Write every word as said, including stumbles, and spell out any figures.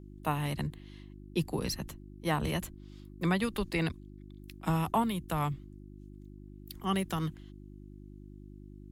tämä heidän ikuiset jäljet. Ja mä jututin ää, Anitaa, Anitan